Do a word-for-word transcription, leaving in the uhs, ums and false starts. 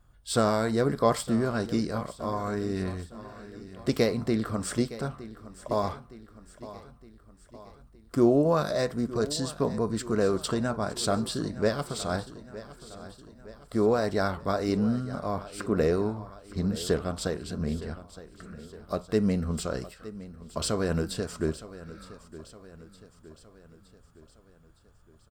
Så jeg ville godt styre og reagere, og øh, det gav en del konflikter, og gjorde, at vi på et tidspunkt, hvor vi skulle lave trinarbejde samtidig, hver for sig, gjorde, at jeg var inde og skulle lave hendes selvrensagelse, mente jeg. Og det mente hun så ikke. Og så var jeg nødt til at flytte.